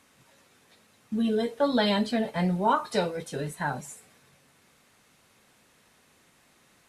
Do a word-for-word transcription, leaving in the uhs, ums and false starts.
We lit the lantern and walked over to his house.